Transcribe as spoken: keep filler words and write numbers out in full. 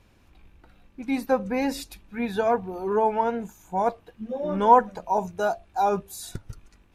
It is the best preserved Roman fort north of the Alps.